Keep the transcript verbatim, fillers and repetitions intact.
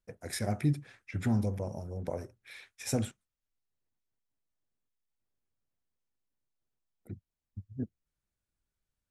accès rapide, je ne vais plus en entendre en entendre parler. C'est ça le souci.